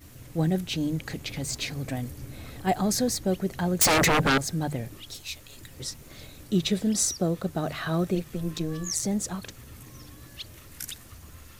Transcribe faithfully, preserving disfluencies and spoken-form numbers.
one of Jean Kuchka's children. I also spoke with Alexandra Bell's mother, Keisha Akers. Each of them spoke about how they've been doing since October.